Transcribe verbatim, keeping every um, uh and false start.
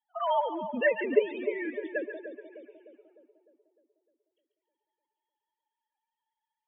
Oh, they can be used.